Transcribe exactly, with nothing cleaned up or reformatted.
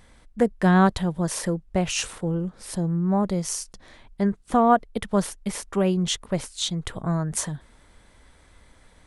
The garter was so bashful, so modest, and thought it was a strange question to answer.